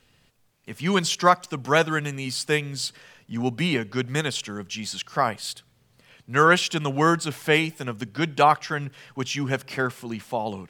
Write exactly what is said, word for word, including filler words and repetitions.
If you instruct the brethren in these things, you will be a good minister of Jesus Christ, nourished in the words of faith and of the good doctrine which you have carefully followed.